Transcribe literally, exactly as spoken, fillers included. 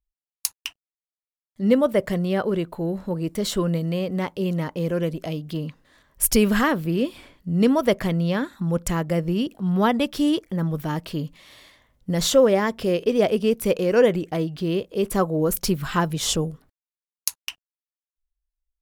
Nĩ mũthekania ũrĩkũ ũgĩte show nene na ĩna eroreri aingĩ? Steve Harvey nĩ mũthekania, mũtangathi, mwandĩki na mũthaki. Na show yake ĩrĩa ĩgĩte eroreri aingĩ ĩtagwo Steve Harvey Show.